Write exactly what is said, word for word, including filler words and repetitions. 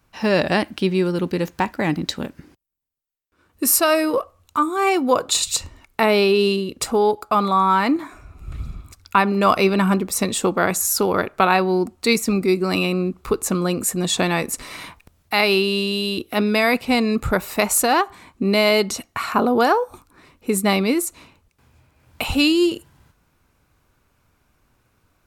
her give you a little bit of background into it. So I watched a talk online. I'm not even one hundred percent sure where I saw it, but I will do some Googling and put some links in the show notes. A American professor, Ned Hallowell, his name is, he